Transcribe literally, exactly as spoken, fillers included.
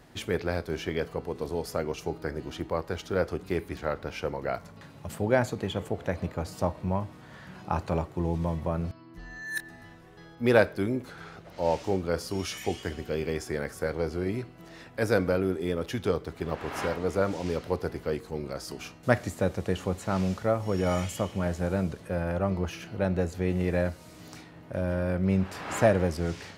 Ismét lehetőséget kapott az Országos Fogtechnikus Ipartestület, hogy képviseltesse magát. A fogászat és a fogtechnika szakma átalakulóban van. Mi lettünk a kongresszus fogtechnikai részének szervezői. Ezen belül én a csütörtöki napot szervezem, ami a protetikai kongresszus. Megtiszteltetés volt számunkra, hogy a szakma ezen rend, rangos rendezvényére, mint szervezők